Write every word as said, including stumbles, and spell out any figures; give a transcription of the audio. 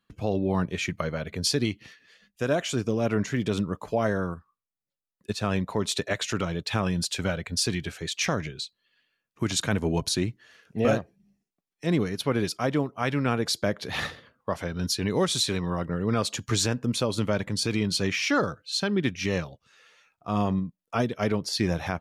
papal warrant issued by Vatican City, that actually the Lateran Treaty doesn't require Italian courts to extradite Italians to Vatican City to face charges, which is kind of a whoopsie. Yeah. But anyway, it's what it is. I don't, I do not expect Raphael Mancini or Cecilia Maragna or anyone else to present themselves in Vatican City and say, sure, send me to jail. Um, I, I don't see that happening.